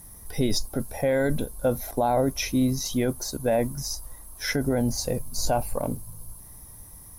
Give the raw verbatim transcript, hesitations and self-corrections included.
paste prepared of flour, cheese, yolks of eggs, sugar and sa- saffron.